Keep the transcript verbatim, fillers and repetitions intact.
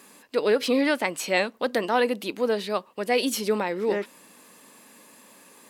就我就平时就攒钱，我等到了一个底部的时候，我再一起就买入。